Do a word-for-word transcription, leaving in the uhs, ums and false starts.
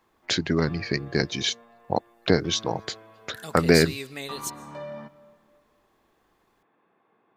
to do anything. They're just, well, they're just not. Okay, and then, so you've made it.